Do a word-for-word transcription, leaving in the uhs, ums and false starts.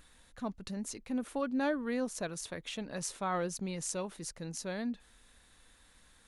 competence, it can afford no real satisfaction as far as mere self is concerned.